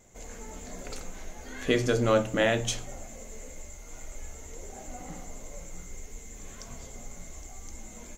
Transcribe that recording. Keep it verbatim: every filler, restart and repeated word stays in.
face does not match.